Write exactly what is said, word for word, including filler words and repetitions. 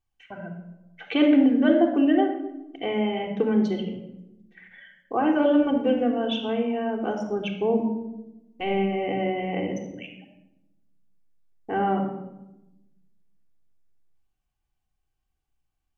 فكان بالنسبة لنا كلنا آه توم اند جيري. وعايزة اقول لما كبرنا بقى شوية بقى سبونج بوب. آه اسمه ايه ده؟ اه